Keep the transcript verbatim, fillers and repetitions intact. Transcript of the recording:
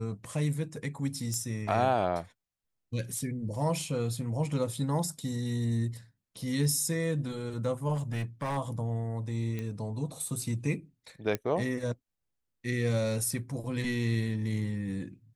euh, private equity. C'est Ah, ouais, c'est une branche, euh, c'est une branche de la finance qui qui essaie de d'avoir des parts dans des dans d'autres sociétés d'accord. et euh, et euh, c'est pour les les